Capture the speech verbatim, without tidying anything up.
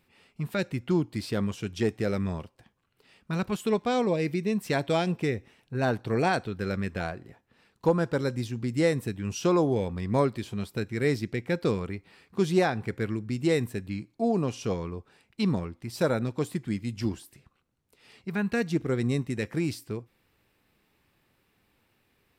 Infatti tutti siamo soggetti alla morte. Ma l'Apostolo Paolo ha evidenziato anche l'altro lato della medaglia. Come per la disubbidienza di un solo uomo i molti sono stati resi peccatori, così anche per l'ubbidienza di uno solo i molti saranno costituiti giusti. I vantaggi provenienti da Cristo